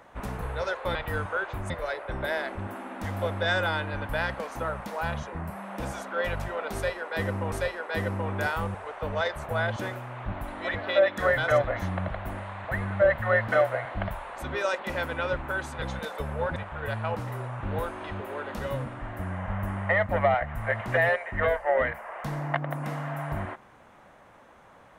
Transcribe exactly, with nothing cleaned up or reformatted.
Another fun, your emergency light in the back. You put that on and the back will start flashing. This is great if you want to set your megaphone, set your megaphone down with the lights flashing, communicating your message. Building. Please evacuate building. So it'd be like you have another person as a warning crew to help you warn people where to go. Amplivox, extend your voice.